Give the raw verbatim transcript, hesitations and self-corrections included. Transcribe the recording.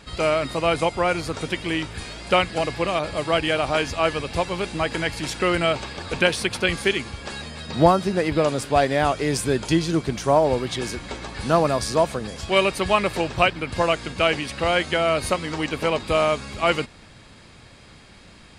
Uh, and for those operators that particularly don't want to put a, a radiator hose over the top of it, and they can actually screw in a, a dash sixteen fitting. One thing that you've got on display now is the digital controller, which is no one else is offering this. Well, it's a wonderful patented product of Davies Craig, uh, something that we developed uh, over